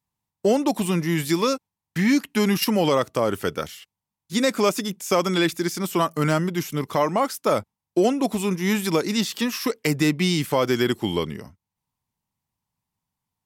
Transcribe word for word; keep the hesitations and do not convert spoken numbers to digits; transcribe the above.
on dokuzuncu yüzyılı büyük dönüşüm olarak tarif eder. Yine klasik iktisadın eleştirisini sunan önemli düşünür Karl Marx da on dokuzuncu yüzyıla ilişkin şu edebi ifadeleri kullanıyor.